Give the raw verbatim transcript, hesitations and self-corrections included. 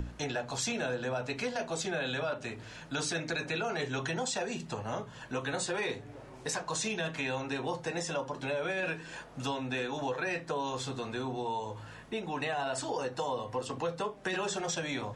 en la cocina del debate. ¿Qué es la cocina del debate? Los entretelones, lo que no se ha visto, ¿no? Lo que no se ve. Esa cocina que donde vos tenés la oportunidad de ver, donde hubo retos, donde hubo ninguneadas, hubo de todo, por supuesto, pero eso no se vio.